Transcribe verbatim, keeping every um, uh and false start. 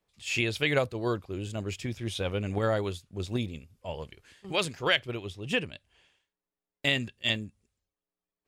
she has figured out the word clues, numbers two through seven, and where I was was leading all of you. It wasn't correct, but it was legitimate. And and